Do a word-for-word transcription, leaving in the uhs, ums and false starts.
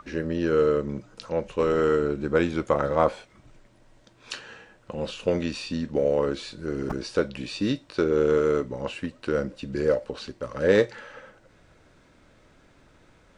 J'ai mis euh, entre euh, des balises de paragraphes en strong ici, bon, euh, stade du site, euh, bon, ensuite un petit B R pour séparer.